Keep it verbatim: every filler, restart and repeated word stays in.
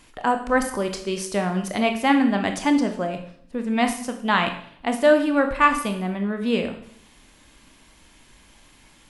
up briskly to these stones and examined them attentively through the mists of night, as though he were passing them in review.